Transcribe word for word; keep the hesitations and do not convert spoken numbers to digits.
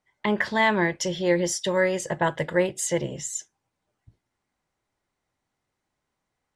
and clamored to hear his stories about the great cities.